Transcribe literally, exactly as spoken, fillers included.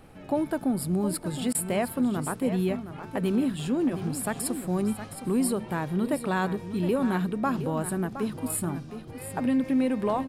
Conta com os músicos Di Stefano na bateria, Ademir Júnior no saxofone, Luiz Otávio no teclado e Leonardo Barbosa na percussão. Abrindo o primeiro bloco,